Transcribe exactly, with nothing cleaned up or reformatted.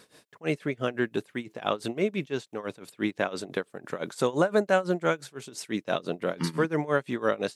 twenty-three hundred to three thousand, maybe just north of three thousand different drugs. So eleven thousand drugs versus three thousand drugs. Mm-hmm. Furthermore, if you were on a